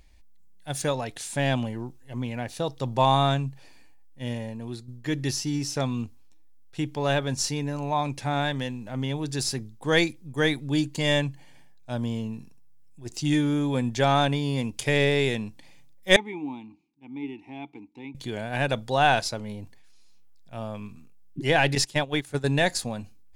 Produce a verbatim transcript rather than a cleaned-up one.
I felt like family. I mean, I felt the bond, and it was good to see some people I haven't seen in a long time. And I mean, it was just a great, great weekend. I mean, with you and Johnny and Kay and everyone that made it happen. Thank you. I had a blast. I mean, um, yeah, I just can't wait for the next one.